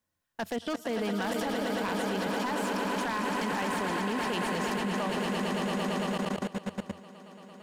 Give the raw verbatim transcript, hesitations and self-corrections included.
Officials say they must have the capacity to test, track, and isolate new cases to control